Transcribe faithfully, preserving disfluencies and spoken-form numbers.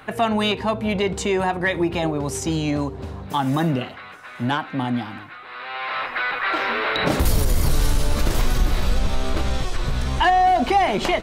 A fun week. Hope you did too. Have a great weekend. We will see you on Monday, not mañana. Okay, shit.